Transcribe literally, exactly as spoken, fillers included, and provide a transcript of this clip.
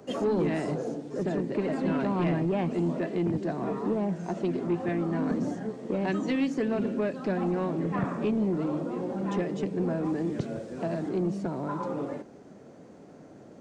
Course. Yes, so that gets drama, yeah, yes. in, the, in the dark. Yes. I think it'd be very nice. Yes. Um, there is a lot of work going on in the church at the moment, um, inside.